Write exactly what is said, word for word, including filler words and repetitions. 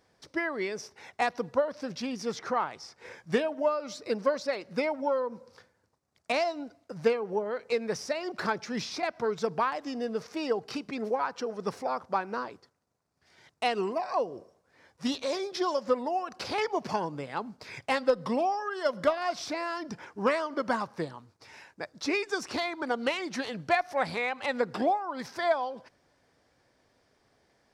experienced at the birth of Jesus Christ. There was, in verse eight, there were, and there were in the same country shepherds abiding in the field, keeping watch over the flock by night. And lo, the angel of the Lord came upon them, and the glory of God shined round about them. Now, Jesus came in a manger in Bethlehem, and the glory fell